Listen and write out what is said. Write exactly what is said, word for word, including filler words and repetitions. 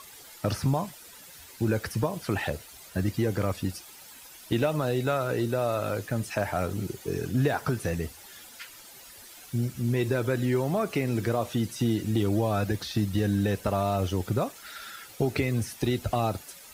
رسمه ولا كتبه في الحيط، هذيك هي غرافيتي. الا ما الا الا كانت صحيحه اللي عقلت عليه. مي دابا اليوم كاين الغرافيتي اللي هو هذاك الشيء ديال ليطراج وكذا، وكاين ستريت ارت